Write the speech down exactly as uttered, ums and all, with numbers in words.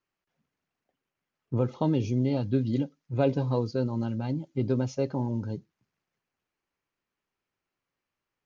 Wolfram est jumelé à deux villes, Waltershausen en Allemagne et Domažec en Hongrie.